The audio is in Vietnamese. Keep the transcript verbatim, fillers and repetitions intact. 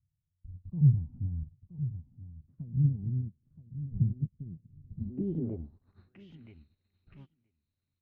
Hãy nỗ lực, hãy nỗ lực,